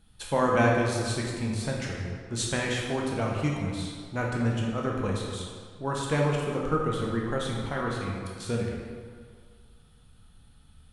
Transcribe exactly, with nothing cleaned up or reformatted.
As far back as the sixteenth century, the Spanish forts at Alhucemas, not to mention other places, were established for the purpose of repressing piracy in its vicinity.